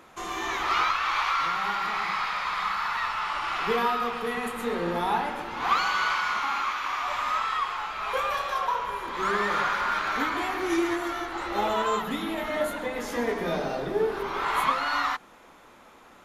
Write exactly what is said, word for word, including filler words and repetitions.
We are the best too, right? Yeah. We gave you a very special girl.